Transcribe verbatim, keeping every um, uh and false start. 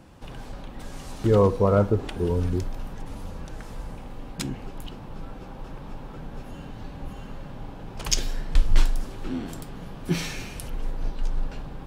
Io ho quaranta secondi.